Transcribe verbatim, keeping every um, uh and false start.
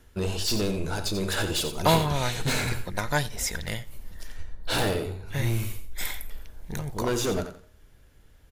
ね、ななねんはちねんくらいでしょうかね。ああ、結構長いですよね。はい、はい、なんか同じような